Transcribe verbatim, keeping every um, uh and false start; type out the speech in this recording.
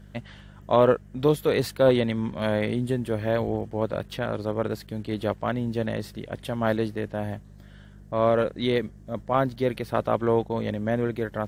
और दोस्तों इसका यानी इंजन जो है वो बहुत अच्छा और ज़बरदस्त, क्योंकि जापानी इंजन है इसलिए अच्छा माइलेज देता है। और ये पांच गियर के साथ आप लोगों को यानी मैनुअल गियर